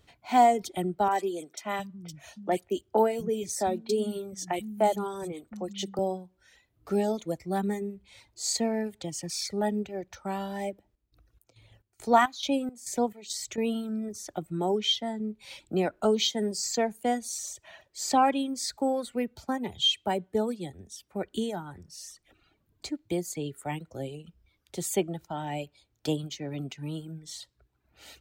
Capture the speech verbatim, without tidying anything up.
head and body intact, like the oily sardines I fed on in Portugal, grilled with lemon, served as a slender tribe. Flashing silver streams of motion near ocean's surface, sardine schools replenish by billions for eons. Too busy, frankly, to signify danger in dreams.